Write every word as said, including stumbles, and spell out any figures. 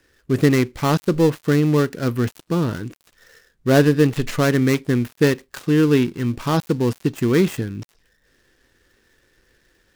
within a possible framework of response, rather than to try to make them fit clearly impossible situations,